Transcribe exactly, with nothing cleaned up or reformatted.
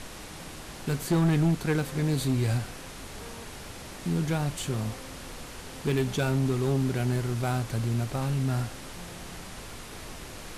L'azione nutre la frenesia. Io giaccio, veleggiando l'ombra nervata di una palma,